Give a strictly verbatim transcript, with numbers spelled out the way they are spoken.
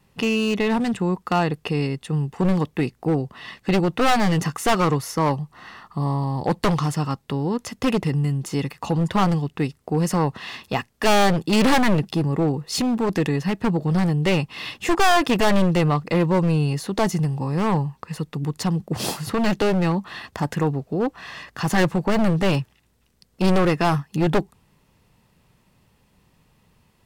기를 하면 좋을까 이렇게 좀 보는 것도 있고, 그리고 또 하나는 작사가로서 어, 어떤 가사가 또 채택이 됐는지 이렇게 검토하는 것도 있고 해서 약간 일하는 느낌으로 신보들을 살펴보곤 하는데, 휴가 기간인데 막 앨범이 쏟아지는 거예요. 그래서 또 못 참고 손을 떨며 다 들어보고 가사를 보고 했는데, 이 노래가 유독